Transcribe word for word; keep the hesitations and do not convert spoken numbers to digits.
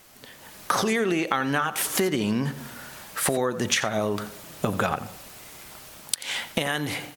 clearly are not fitting for the child of God. And